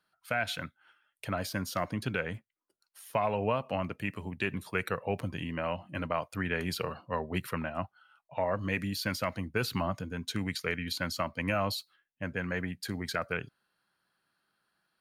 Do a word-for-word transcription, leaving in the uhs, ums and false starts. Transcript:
fashion. Can I send something today, follow up on the people who didn't click or open the email in about three days or, or a week from now? Or maybe you send something this month and then two weeks later you send something else. And then maybe two weeks after